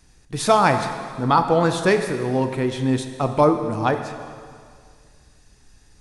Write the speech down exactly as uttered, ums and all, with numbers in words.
Besides, the map only states that the location is about right.